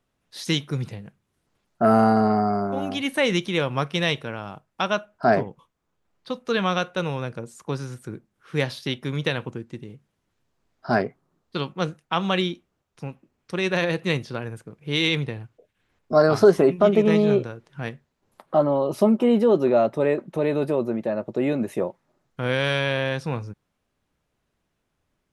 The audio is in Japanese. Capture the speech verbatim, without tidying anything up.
していくみたいな。損切ありさえできれば負けないから、上がっ、あ、はい。そう、ちょっとでも上がったのをなんか少しずつ増やしていくみたいなことを言ってて、はい。ちょっと、まず、あんまり、その、トレーダーやってないんでちょっとあれなんですけど、へえ、みたいな。まあでもあ、そうですね。一般損切り的に、大事なんだって。はい。あの、損切り上手がトレ、トレード上手みたいなこと言うんですよ。へえ、そうなんですね。